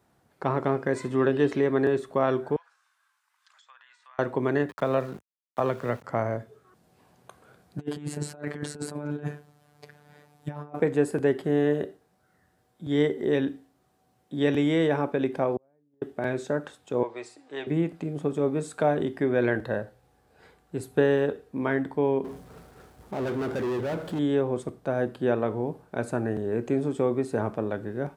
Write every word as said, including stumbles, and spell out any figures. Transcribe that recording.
कहाँ कहाँ कैसे जोड़ेंगे, इसलिए मैंने स्क्वायर को सॉरी स्क्वायर को मैंने कलर अलग रखा है। देखिए इसे सर्किट से समझ लें। यहाँ पे जैसे देखें ये एल ये लिए यहाँ पे लिखा हुआ है ये पैंसठ चौबीस, ये भी तीन सौ चौबीस का इक्विवेलेंट है। इस पे माइंड को अलग ना करिएगा कि ये हो सकता है कि अलग हो, ऐसा नहीं है। तीन सौ चौबीस यहाँ पर लगेगा।